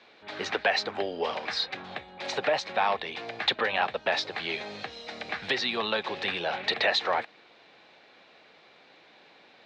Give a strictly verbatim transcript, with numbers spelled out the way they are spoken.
is the best of all worlds. It's the best of Audi to bring out the best of you. Visit your local dealer to test drive.